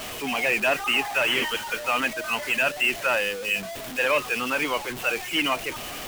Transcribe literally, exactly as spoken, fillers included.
tu magari da artista, io personalmente sono qui da artista e, e delle volte non arrivo a pensare fino a che